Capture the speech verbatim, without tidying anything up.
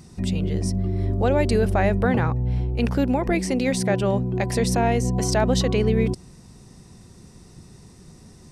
changes. What do I do if I have burnout? Include more breaks into your schedule, exercise, establish a daily routine.